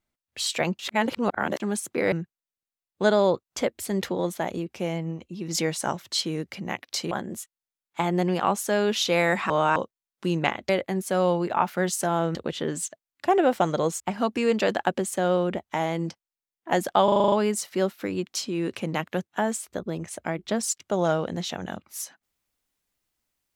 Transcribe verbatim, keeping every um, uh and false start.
strength training around it from a spirit. Little tips and tools that you can use yourself to connect to ones. And then we also share how we met. And so we offer some, which is kind of a fun little. I hope you enjoyed the episode. And as always, feel free to connect with us. The links are just below in the show notes.